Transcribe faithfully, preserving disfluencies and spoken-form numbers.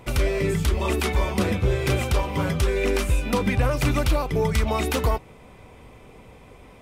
You must to come my place, come my place. No be dance we go chop, oh, you must to come.